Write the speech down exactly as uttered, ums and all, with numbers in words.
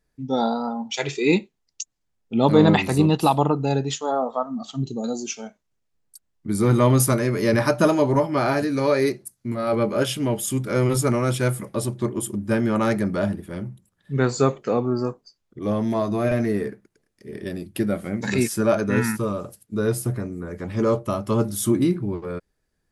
ب- مش عارف ايه، اللي هو بقينا اه محتاجين نطلع بالظبط. بره الدايره دي شويه، فعلا الافلام بتبقى لذيذه شويه. بالظبط اللي هو مثلا ايه، يعني حتى لما بروح مع اهلي اللي هو ايه ما ببقاش مبسوط قوي مثلا وانا شايف رقاصه بترقص قدامي وانا قاعد جنب اهلي، فاهم؟ بالظبط، اه بالظبط. اللي هو الموضوع يعني يعني كده فاهم. سخيف. بس لا ده امم. يسطا ده يسطا كان كان حلو قوي بتاع طه الدسوقي و...